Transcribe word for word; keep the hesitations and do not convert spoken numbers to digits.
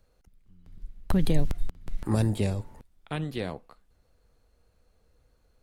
Котел. Мандяк. Андяк.